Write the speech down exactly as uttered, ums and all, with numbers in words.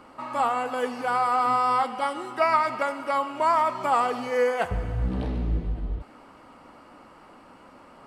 ತಾಳಯ್ಯ ಗಂಗಾ ಗಂಗಮ್ಮ ತಾಯೇ